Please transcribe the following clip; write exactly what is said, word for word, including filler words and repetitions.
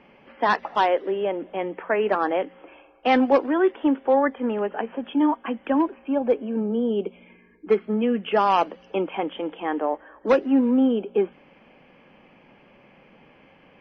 sat quietly and, and prayed on it. And what really came forward to me was I said, you know, I don't feel that you need this new job intention candle. What you need is